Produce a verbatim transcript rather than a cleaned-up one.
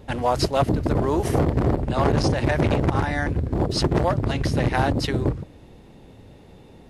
and what's left of the roof. Notice the heavy iron support links they had to